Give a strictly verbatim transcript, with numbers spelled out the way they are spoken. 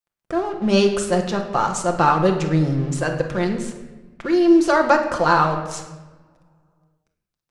"Don't make such a fuss about a dream," said the prince. "Dreams are but clouds."